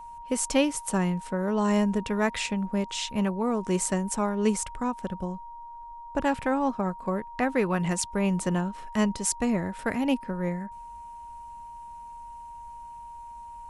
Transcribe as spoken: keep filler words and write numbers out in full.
His tastes, I infer, lie in the direction which, in a worldly sense, are least profitable. But after all, Harcourt, everyone has brains enough, and to spare, for any career.